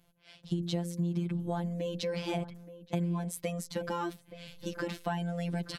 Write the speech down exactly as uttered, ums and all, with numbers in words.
He just needed one major hit, and once things took off, he could finally retire.